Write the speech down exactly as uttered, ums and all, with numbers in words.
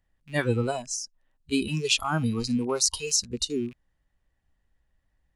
Nevertheless, the English army was in the worst case of the two.